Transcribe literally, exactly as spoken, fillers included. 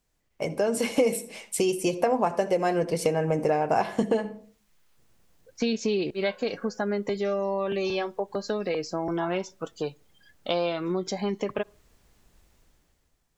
Entonces, sí, sí, estamos bastante mal nutricionalmente, la verdad. Sí, sí, mira que justamente yo leía un poco sobre eso una vez porque eh, mucha gente